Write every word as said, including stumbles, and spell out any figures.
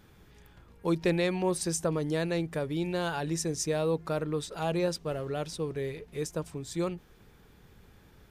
Hoy tenemos esta mañana en cabina al licenciado Carlos Arias para hablar sobre esta función.